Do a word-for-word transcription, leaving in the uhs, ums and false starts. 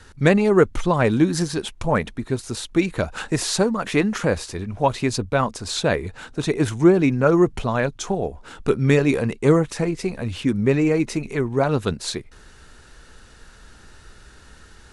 Many a reply loses its point because the speaker is so much interested in what he is about to say that it is really no reply at all, but merely an irritating and humiliating irrelevancy.